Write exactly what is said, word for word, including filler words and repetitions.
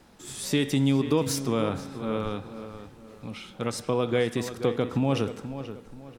Все эти неудобства, э, располагайтесь кто как может.